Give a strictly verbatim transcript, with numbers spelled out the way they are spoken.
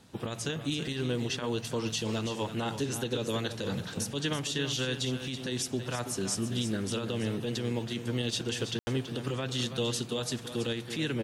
pracy i firmy musiały tworzyć ją na nowo na tych zdegradowanych terenach. Spodziewam się, że dzięki tej współpracy z Lublinem, z Radomiem będziemy mogli wymieniać się doświadczeniami, doprowadzić do sytuacji, w której firmy